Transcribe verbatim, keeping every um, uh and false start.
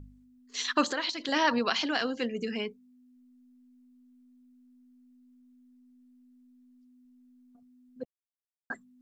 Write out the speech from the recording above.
هو بصراحة شكلها بيبقى حلو قوي في الفيديوهات.